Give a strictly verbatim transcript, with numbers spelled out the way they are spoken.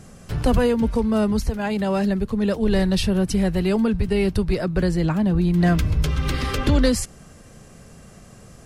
طبعا يومكم مستمعين وأهلا بكم إلى أولى نشرات هذا اليوم. البداية بأبرز العناوين. تونس